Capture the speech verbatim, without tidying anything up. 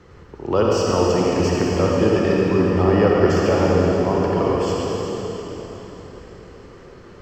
Lead smelting is conducted in Brunaya Prisca on the coast.